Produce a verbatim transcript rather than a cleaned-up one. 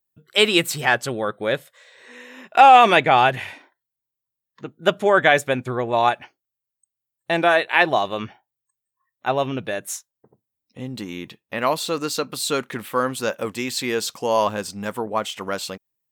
idiots he had to work with. Oh my god. The the poor guy's been through a lot. And I, I love him. I love him to bits. Indeed. And also this episode confirms that Odysseus Claw has never watched a wrestling